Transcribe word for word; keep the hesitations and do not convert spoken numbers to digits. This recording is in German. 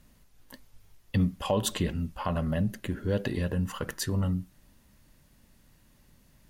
Im Paulskirchenparlament gehörte er den Fraktionen